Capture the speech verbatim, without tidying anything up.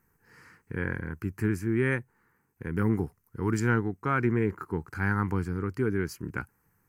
예, 비틀즈의 명곡, 오리지널 곡과 리메이크 곡 다양한 버전으로 띄워드렸습니다.